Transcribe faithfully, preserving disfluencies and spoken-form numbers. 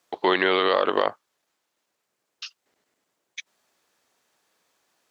Çok oynuyordu galiba.